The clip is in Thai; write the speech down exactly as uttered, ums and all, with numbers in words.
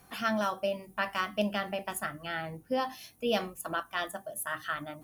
ทางเราเป็นประการเป็นการไปประสานงานเพื่อเตรียมสำหรับการจะเปิดสาขานั้น